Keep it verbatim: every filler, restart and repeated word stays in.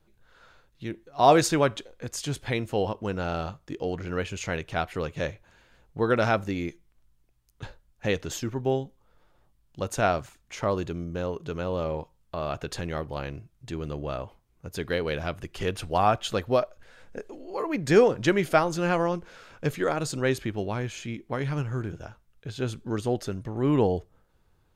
You obviously want, it's just painful when uh, the older generation is trying to capture, like, hey, we're going to have the, hey, at the Super Bowl, let's have Charlie D'Amelio uh, at the ten-yard line doing the woe. That's a great way to have the kids watch. Like, what what are we doing? Jimmy Fallon's going to have her on. If you're Addison Rae's people, why is she? Why are you having her do that? It just results in brutal